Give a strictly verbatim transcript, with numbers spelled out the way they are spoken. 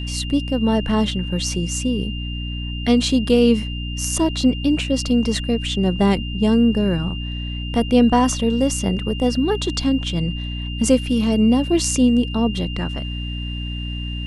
speak of my passion for C C, and she gave such an interesting description of that young girl that the ambassador listened with as much attention as if he had never seen the object of it.